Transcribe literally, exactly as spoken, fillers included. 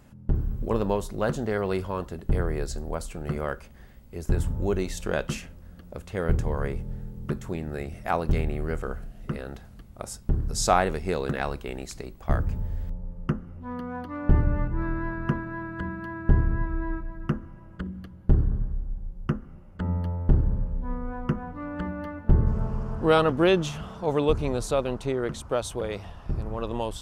One of the most legendarily haunted areas in western New York is this woody stretch of territory between the Allegheny River and a, the side of a hill in Allegheny State Park. We're on a bridge overlooking the Southern Tier Expressway in one of the most